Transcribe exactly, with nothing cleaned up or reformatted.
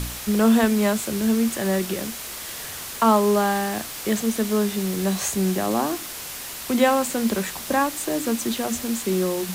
mnohem, měla jsem mnohem víc energie. Ale já jsem se vyloženě nasnídala, udělala jsem trošku práce, zacvičila jsem si jogu,